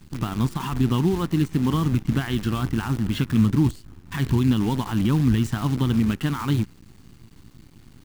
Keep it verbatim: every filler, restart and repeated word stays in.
فنصح بضرورة الاستمرار باتباع إجراءات العزل بشكل مدروس، حيث إن الوضع اليوم ليس أفضل مما كان عليه